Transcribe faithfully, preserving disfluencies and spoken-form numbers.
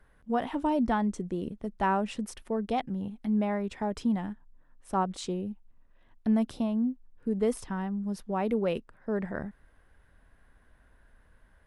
"What have I done to thee that thou shouldst forget me and marry Troutina?" sobbed she. And the king, who this time was wide awake, heard her.